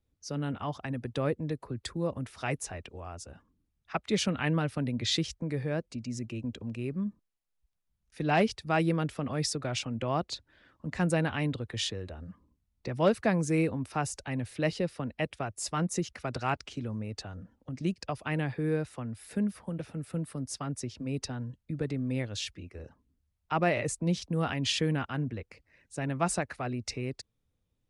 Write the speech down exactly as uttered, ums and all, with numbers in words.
sondern auch eine bedeutende Kultur- und Freizeitoase. Habt ihr schon einmal von den Geschichten gehört, die diese Gegend umgeben? Vielleicht war jemand von euch sogar schon dort und kann seine Eindrücke schildern. Der Wolfgangsee umfasst eine Fläche von etwa zwanzig Quadratkilometern und liegt auf einer Höhe von fünfhundertfünfundzwanzig Metern über dem Meeresspiegel. Aber er ist nicht nur ein schöner Anblick. Seine Wasserqualität